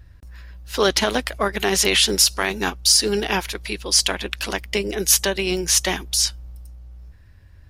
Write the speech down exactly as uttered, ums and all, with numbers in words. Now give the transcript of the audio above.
Philatelic organizations sprang up soon after people started collecting and studying stamps.